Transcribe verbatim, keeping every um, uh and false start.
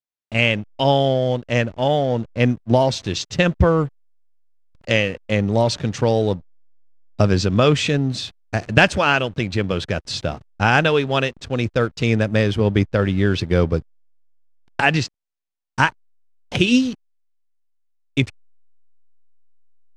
and on and on, and lost his temper and, and lost control of, of his emotions. That's why I don't think Jimbo's got the stuff. I know he won it in twenty thirteen. That may as well be thirty years ago, but I just, I, he,